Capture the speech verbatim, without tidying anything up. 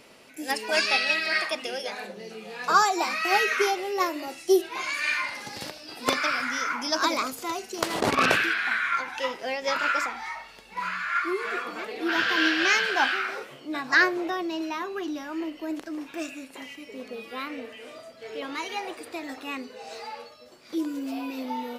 Más fuerte, no importa que te oigan. Hola, soy Cielo la Motita. Di, di lo que Hola, te... soy Cielo la Motita. Ok, ahora de otra cosa. Iba caminando, nadando en el agua y luego me encuentro un pecesote de vegano. Pero más grande que ustedes lo crean. Y me